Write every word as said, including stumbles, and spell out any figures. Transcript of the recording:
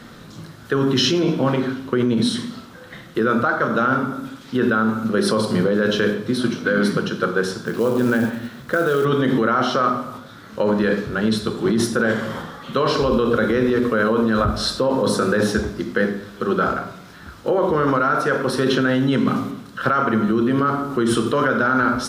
te u tišini onih koji nisu. Jedan takav dan je dan dvadeset osme veljače tisuću devetsto četrdesete. godine, kada je u rudniku Raša, ovdje na istoku Istre, došlo do tragedije koja je odnijela sto osamdeset pet rudara. Ova komemoracija posvećena je njima, hrabrim ljudima koji su toga dana